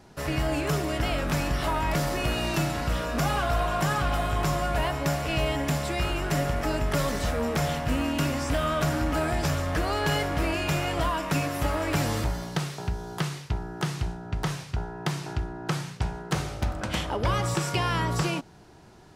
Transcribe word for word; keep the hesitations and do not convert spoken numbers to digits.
Feel you in every heartbeat. Whoa, wrap we're in a dream that could come true. These numbers could be lucky for you. I watch the sky change.